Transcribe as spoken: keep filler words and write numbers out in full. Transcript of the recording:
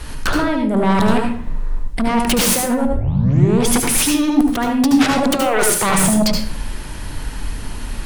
climb the ladder, and after several, you succeed in finding how the door was fastened.